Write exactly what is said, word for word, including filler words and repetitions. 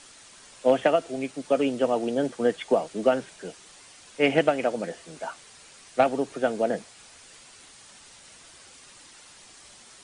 러시아가 독립국가로 인정하고 있는 도네츠크와 루간스크에 해당이라고 말했습니다. 라브로프 장관은